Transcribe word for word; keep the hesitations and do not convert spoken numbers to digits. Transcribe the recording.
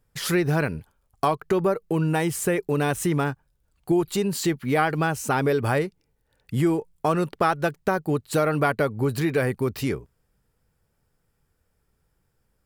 Sreedharan October उन्नाइस सय उनासीमा कोचिन सिपयार्डमा सामेल भए, यो अनुत्पादकताको चरणबाट गुज्रिरहेको थियो।